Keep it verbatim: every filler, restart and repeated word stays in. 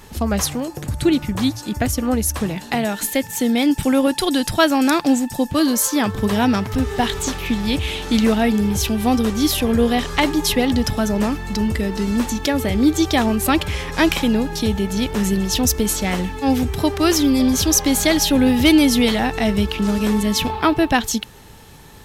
Formation pour tous les publics et pas seulement les scolaires. Alors cette semaine, pour le retour de trois en un, on vous propose aussi un programme un peu particulier. Il y aura une émission vendredi sur l'horaire habituel de trois en un, donc de midi quinze à midi quarante-cinq, un créneau qui est dédié aux émissions spéciales. On vous propose une émission spéciale sur le Venezuela avec une organisation un peu particulière.